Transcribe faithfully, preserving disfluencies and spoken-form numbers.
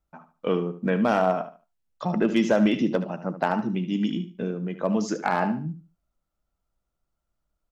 Ừ, nếu mà có được visa Mỹ thì tầm khoảng tháng tám thì mình đi Mỹ. Ừ, mình có một dự án.